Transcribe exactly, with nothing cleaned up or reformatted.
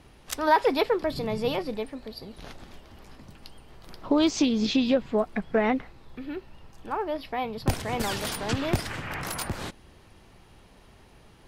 No, that's a different person. Isaiah's a different person. Who is he? Is she your fr a friend? Mm-hmm. Not a best friend, just my friend. I'm best friend is.